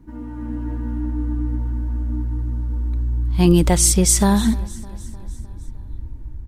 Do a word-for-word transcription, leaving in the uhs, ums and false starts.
Hengitä sisään